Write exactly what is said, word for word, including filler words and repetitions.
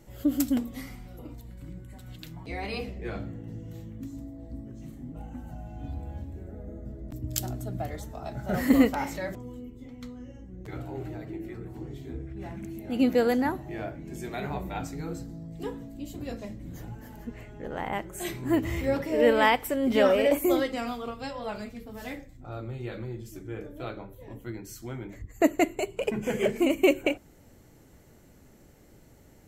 You ready? Yeah. That's a better spot. That'll go faster. Yeah, oh yeah, I can feel it. Holy shit. Yeah. You can feel it now? Yeah. Does it matter how fast it goes? No, you should be okay. Relax. You're okay. Relax and enjoy it. Slow it down a little bit. Will that make you feel better? Uh, maybe, yeah, maybe just a bit. I feel like I'm, I'm freaking swimming.